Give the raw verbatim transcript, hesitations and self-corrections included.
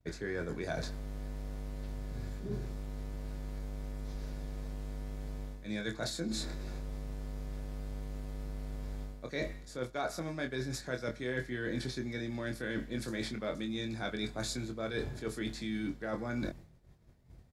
criteria that we had. Any other questions? Okay, so I've got some of my business cards up here. If you're interested in getting more inf information about Minion, have any questions about it, feel free to grab one.